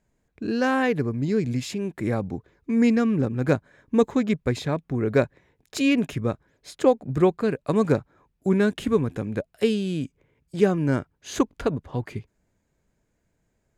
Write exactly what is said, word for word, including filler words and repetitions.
ꯂꯥꯏꯔꯕ ꯃꯤꯑꯣꯏ ꯂꯤꯁꯤꯡ ꯀꯌꯥꯕꯨ ꯃꯤꯅꯝꯂꯝꯂꯒ ꯃꯈꯣꯏꯒꯤ ꯄꯩꯁꯥ ꯄꯨꯔꯒ ꯆꯦꯟꯈꯤꯕ ꯁ꯭ꯇꯣꯛ ꯕ꯭ꯔꯣꯀꯔ ꯑꯃꯒ ꯎꯅꯈꯤꯕ ꯃꯇꯝꯗ ꯑꯩ ꯌꯥꯝꯅ ꯁꯨꯛꯊꯕ ꯐꯥꯎꯈꯤ ꯫